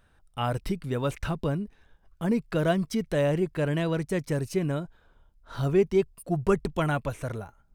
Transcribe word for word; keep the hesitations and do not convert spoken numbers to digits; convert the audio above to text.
आर्थिक व्यवस्थापन आणि करांची तयारी करण्यावरच्या चर्चेनं हवेत एक कुबटपणा पसरला.